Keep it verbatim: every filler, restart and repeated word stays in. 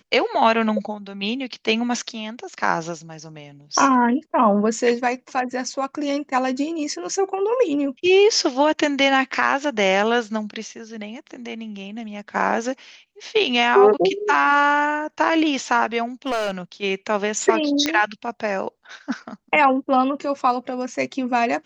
Eu moro num condomínio que tem umas quinhentas casas, mais ou menos. Ah, então, você vai fazer a sua clientela de início no seu condomínio. Isso, vou atender na casa delas, não preciso nem atender ninguém na minha casa. Enfim, é algo que tá, tá ali, sabe? É um plano que talvez falta Sim. tirar do papel. É um plano que eu falo para você que vale a